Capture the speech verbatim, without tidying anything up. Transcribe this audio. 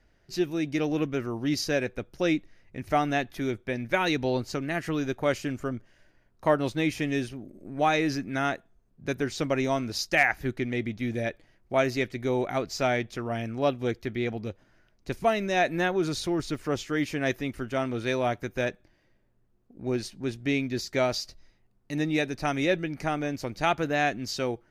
get a little bit of a reset at the plate, and found that to have been valuable. And so naturally the question from Cardinals Nation is, why is it not that there's somebody on the staff who can maybe do that? Why does he have to go outside to Ryan Ludwig to be able to, to find that? And that was a source of frustration, I think, for John Mozeliak, that that was was being discussed. And then you had the Tommy Edman comments on top of that. And so